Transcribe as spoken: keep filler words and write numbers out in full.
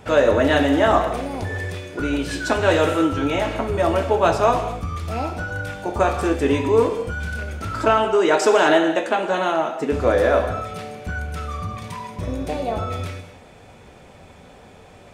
거예요. 왜냐면요, 네. 우리 시청자 여러분 중에 한 명을 뽑아서 네? 코코아트 드리고 크랑도 약속은 안 했는데 크랑도 하나 드릴 거예요. 근데요.